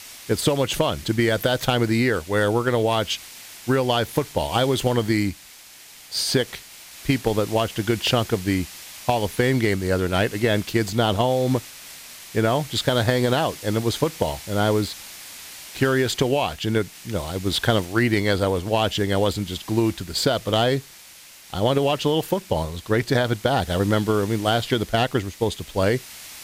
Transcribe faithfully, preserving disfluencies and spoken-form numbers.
It's so much fun to be at that time of the year where we're going to watch real live football. I was one of the sick people that watched a good chunk of the Hall of Fame game the other night. Again, kids not home, you know, just kind of hanging out, and it was football, and I was curious to watch. And it, you know, I was kind of reading as I was watching. I wasn't just glued to the set, but I, I wanted to watch a little football. It was great to have it back. I remember, I mean, last year the Packers were supposed to play.